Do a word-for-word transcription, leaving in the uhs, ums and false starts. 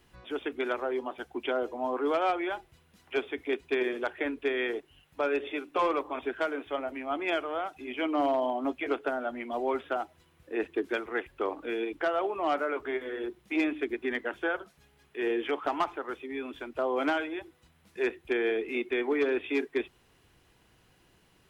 Yo sé que es la radio más escuchada de Comodoro Rivadavia, yo sé que este, la gente va a decir todos los concejales son la misma mierda, y yo no, no quiero estar en la misma bolsa este, que el resto. Eh, cada uno hará lo que piense que tiene que hacer. Eh, yo jamás he recibido un centavo de nadie, este, y te voy a decir que